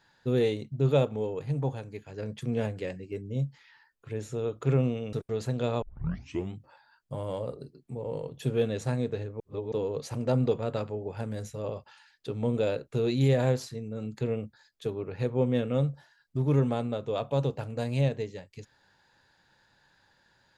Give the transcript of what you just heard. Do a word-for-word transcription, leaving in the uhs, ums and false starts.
너의 너가 뭐 행복한 게 가장 중요한 게 아니겠니? 그래서 그런 로 생각하고 좀 어 뭐 주변에 상의도 해보고 또 상담도 받아보고 하면서 좀 뭔가 더 이해할 수 있는 그런 쪽으로 해보면은 누구를 만나도 아빠도 당당해야 되지 않겠어?